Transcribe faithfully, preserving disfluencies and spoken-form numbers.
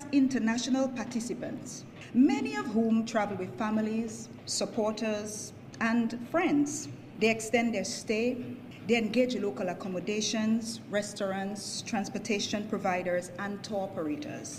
international participants, many of whom travel with families, supporters, and friends. They extend their stay, they engage local accommodations, restaurants, transportation providers, and tour operators.